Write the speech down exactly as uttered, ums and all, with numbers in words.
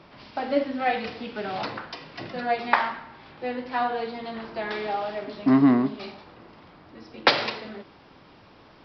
But this is where I just keep it all. So right now, we have the television and the stereo and everything. Mm-hmm. Okay. The speaker system is